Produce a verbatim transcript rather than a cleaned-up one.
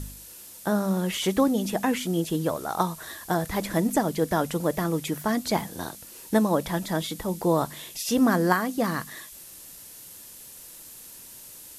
呃，十多年前、二十年前有了哦。呃，他很早就到中国大陆去发展了。那么我常常是透过喜马拉雅